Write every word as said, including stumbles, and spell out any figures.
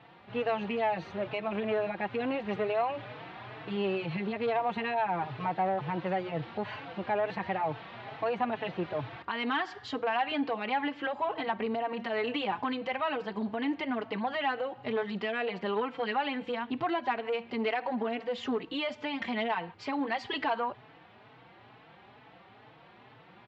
Aquí dos días que hemos venido de vacaciones desde León y el día que llegamos era matador antes de ayer. Uf, un calor exagerado. Hoy está más fresquito. Además, soplará viento variable flojo en la primera mitad del día, con intervalos de componente norte moderado en los litorales del Golfo de Valencia y por la tarde tenderá a componente sur y este en general, según ha explicado